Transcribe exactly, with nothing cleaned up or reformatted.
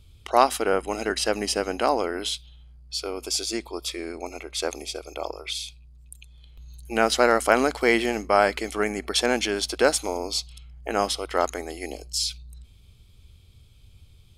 profit of one hundred seventy-seven dollars, so this is equal to one hundred seventy-seven dollars. Now let's write our final equation by converting the percentages to decimals and also dropping the units.